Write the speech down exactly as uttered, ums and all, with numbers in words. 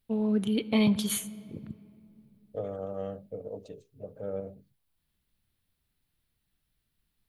ودي انجز. Euh, euh, ok. Donc, euh,